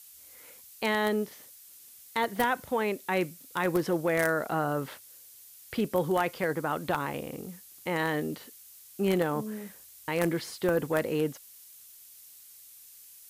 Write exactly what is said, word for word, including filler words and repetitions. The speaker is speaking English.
And at that point, I I was aware of people who I cared about dying. And, you know, mm. I understood what AIDS